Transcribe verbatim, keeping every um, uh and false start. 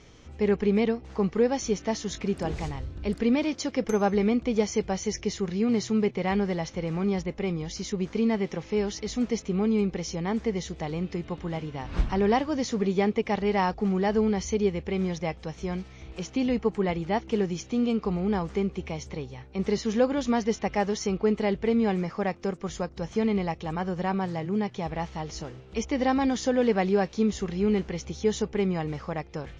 Pero primero, comprueba si estás suscrito al canal. El primer hecho que probablemente ya sepas es que Surryun es un veterano de las ceremonias de premios y su vitrina de trofeos es un testimonio impresionante de su talento y popularidad. A lo largo de su brillante carrera ha acumulado una serie de premios de actuación, estilo y popularidad que lo distinguen como una auténtica estrella. Entre sus logros más destacados se encuentra el premio al mejor actor por su actuación en el aclamado drama La luna que abraza al sol. Este drama no solo le valió a Kim Surryun el prestigioso premio al mejor actor,